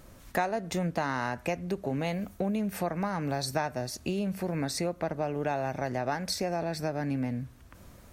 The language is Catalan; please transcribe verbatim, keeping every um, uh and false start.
Cal adjuntar a aquest document un informe amb les dades i informació per valorar la rellevància de l'esdeveniment.